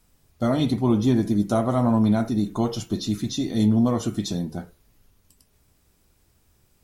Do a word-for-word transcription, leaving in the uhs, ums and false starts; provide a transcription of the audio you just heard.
Per ogni tipologia di attività verranno nominati dei coach specifici e in numero sufficiente.